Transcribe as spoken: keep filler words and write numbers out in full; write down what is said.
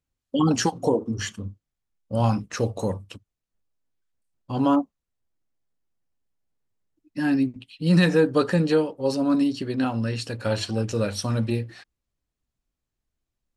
O an çok korkmuştum. O an çok korktum. Ama yani yine de bakınca o zaman iyi ki beni anlayışla karşıladılar. Sonra bir